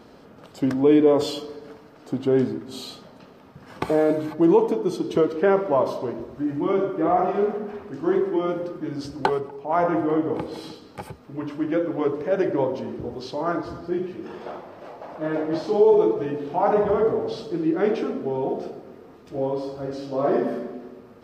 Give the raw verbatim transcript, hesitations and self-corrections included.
to lead us to Jesus. And we looked at this at church camp last week. The word guardian, the Greek word is the word paidagogos, from which we get the word pedagogy, or the science of teaching. And we saw that the paidagogos in the ancient world was a slave